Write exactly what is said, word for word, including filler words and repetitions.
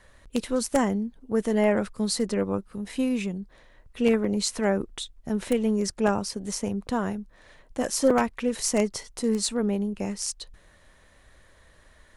It was then, with an air of considerable confusion, clearing his throat and filling his glass at the same time, that Sir Ratcliffe said to his remaining guest,